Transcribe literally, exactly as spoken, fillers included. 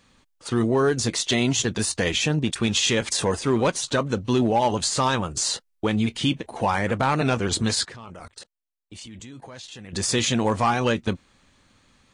Through words exchanged at the station between shifts or through what's dubbed the blue wall of silence, when you keep quiet about another's misconduct. If you do question a decision or violate the